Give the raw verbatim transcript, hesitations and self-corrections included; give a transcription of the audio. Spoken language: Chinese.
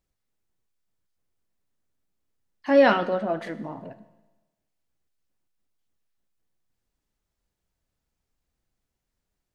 他养了多少只猫呀？